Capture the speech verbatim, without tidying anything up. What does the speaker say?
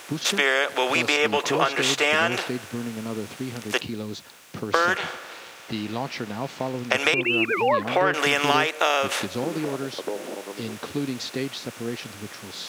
Spirit, will we be able to understand the Word? The launcher now following the and maybe more importantly, in light of gives all the orders, including stage separations, which will